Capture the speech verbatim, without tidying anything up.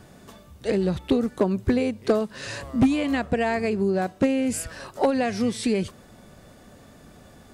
los tours completos, Viena, Praga y Budapest, o la Rusia